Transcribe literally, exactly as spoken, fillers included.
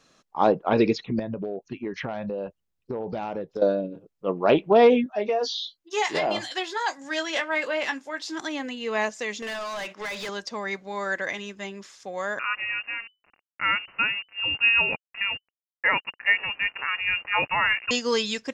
I I think it's commendable that you're trying to go about it the the right way, I guess. Yeah, I Yeah. mean, there's not really a right way. Unfortunately, in the U S, there's no like regulatory board or anything for. Legally, you could